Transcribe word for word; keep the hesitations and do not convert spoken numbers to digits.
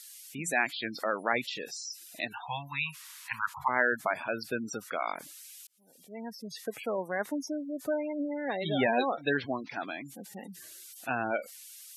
These actions are righteous and holy and required by husbands of God. Do they have some scriptural references we're putting in here? I don't yeah, know. There's one coming. Okay. Uh,